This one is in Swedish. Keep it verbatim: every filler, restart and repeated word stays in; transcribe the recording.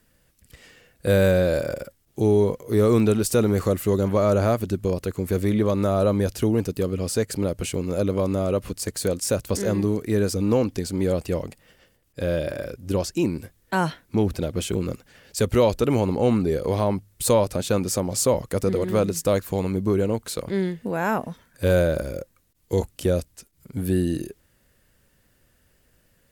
Eh, och, och jag underställer mig själv frågan, vad är det här för typ av attraktion? För jag vill ju vara nära, men jag tror inte att jag vill ha sex med den här personen eller vara nära på ett sexuellt sätt. Fast mm. ändå är det så någonting som gör att jag eh, dras in ah. mot den här personen. Så jag pratade med honom om det och han sa att han kände samma sak. Att det hade mm. varit väldigt starkt för honom i början också. Mm. Wow. Eh, och att vi...